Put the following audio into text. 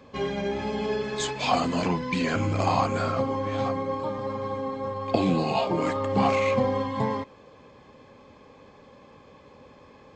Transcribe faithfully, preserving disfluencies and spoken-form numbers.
سبحان ربي الأعلى وبحمده. الله أكبر.